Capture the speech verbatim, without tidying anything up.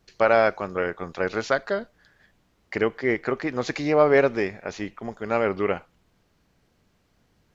para cuando, cuando traes resaca. Creo que, creo que, no sé qué lleva verde, así como que una verdura.